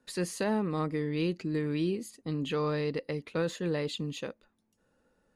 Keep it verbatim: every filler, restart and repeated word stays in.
Sister Marguerite Louise enjoyed a close relationship.